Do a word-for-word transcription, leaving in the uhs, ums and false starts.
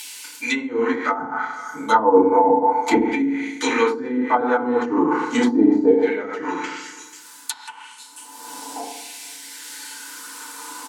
ní oríta gba ọ̀nà kété tó lọ sí Parliament Road U C Secretariat Road.